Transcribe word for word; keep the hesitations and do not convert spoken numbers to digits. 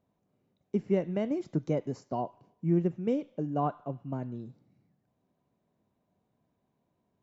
If you had managed to get the stock you'd have made a lot of money.